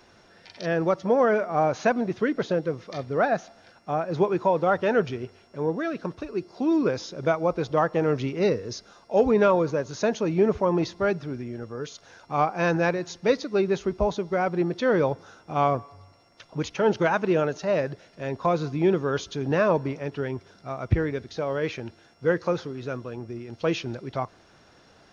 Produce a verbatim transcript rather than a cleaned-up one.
And what's more, uh, seventy-three percent of, of the rest uh, is what we call dark energy. And we're really completely clueless about what this dark energy is. All we know is that it's essentially uniformly spread through the universe, uh, and that it's basically this repulsive gravity material uh, which turns gravity on its head and causes the universe to now be entering uh, a period of acceleration very closely resembling the inflation that we talked about.